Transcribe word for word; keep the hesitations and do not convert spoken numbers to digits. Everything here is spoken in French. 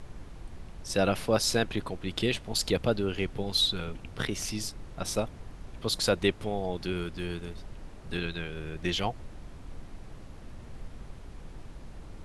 C'est à la fois simple et compliqué. Je pense qu'il n'y a pas de réponse euh, précise à ça. Je pense que ça dépend de, de, de, de- de- des gens.